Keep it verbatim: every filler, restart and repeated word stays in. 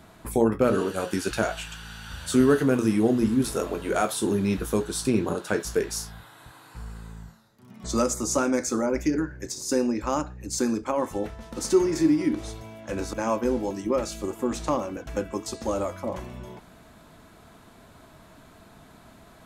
performed better without these attached, so we recommend that you only use them when you absolutely need to focus steam on a tight space. So that's the Cymex Eradicator. It's insanely hot, insanely powerful, but still easy to use, and is now available in the U S for the first time at Bed Book Supply dot com.